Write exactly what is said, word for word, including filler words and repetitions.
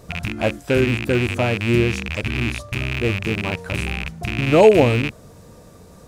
at thirty, thirty-five years at least, they've been my customer. No one